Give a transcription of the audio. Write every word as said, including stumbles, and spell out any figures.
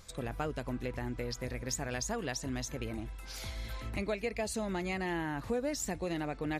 con la pauta completa antes de regresar a las aulas el mes que viene. En cualquier caso, mañana jueves acuden a vacunarse